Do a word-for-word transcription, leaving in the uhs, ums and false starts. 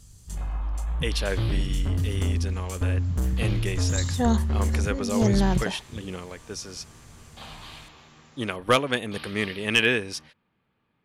H I V, AIDS, and all of that, and gay sex, because um, it was always pushed, you know, like this is, you know, relevant in the community, and it is.